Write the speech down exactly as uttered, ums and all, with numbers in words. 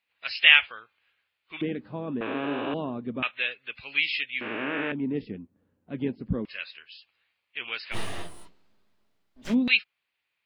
a staffer who made a comment on a blog about the, the police should use ammunition against the protesters in Wisconsin. Julie